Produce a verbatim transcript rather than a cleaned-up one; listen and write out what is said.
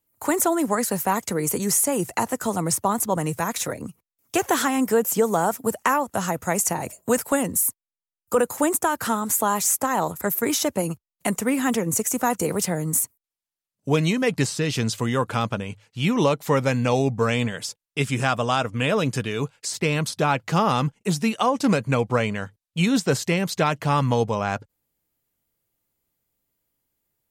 Quince only works with factories that use safe, ethical, and responsible manufacturing. Get the high-end goods you'll love without the high price tag with Quince. Go to quince.com slash style for free shipping and three sixty-five day returns. When you make decisions for your company, you look for the no-brainers. If you have a lot of mailing to do, Stamps dot com is the ultimate no-brainer. Use the Stamps dot com mobile app